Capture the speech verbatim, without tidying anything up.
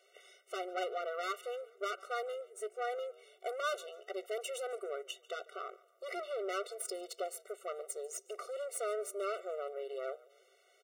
Find whitewater rafting, rock climbing, ziplining, and lodging at adventures on the gorge dot com. You can hear Mountain Stage guest performances, including songs not heard on radio,